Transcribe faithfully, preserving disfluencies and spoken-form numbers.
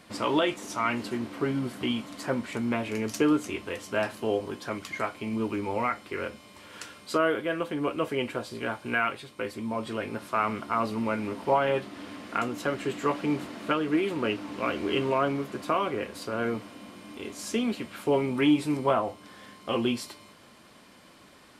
So at a later time, to improve the temperature measuring ability of this, therefore the temperature tracking will be more accurate. So again, nothing nothing interesting is going to happen now. It's just basically modulating the fan as and when required, and the temperature is dropping fairly reasonably, like in line with the target. So it seems to be performing reasonably well, at least